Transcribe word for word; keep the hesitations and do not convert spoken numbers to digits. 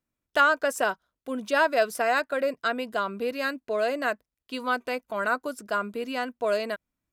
तांक आसा पूण ज्या वेवसाया कडेन आमी गांभिऱ्यान पळयनात किंवा ते कोणाकूच गांभिऱ्यान पळयना